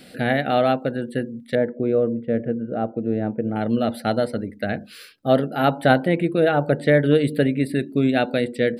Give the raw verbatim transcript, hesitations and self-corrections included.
है। और आपका जैसे चैट कोई और भी चैट है तो आपको जो यहाँ पे नॉर्मल आप सादा सा दिखता है, और आप चाहते हैं कि कोई आपका चैट जो इस तरीके से कोई आपका इस चैट